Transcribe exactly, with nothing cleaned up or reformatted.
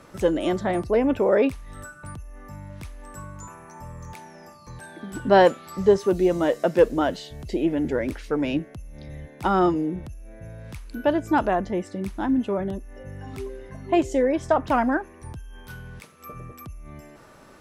It's an anti-inflammatory, but this would be a, mu a bit much to even drink for me. Um, but it's not bad tasting. I'm enjoying it. Hey Siri, stop timer.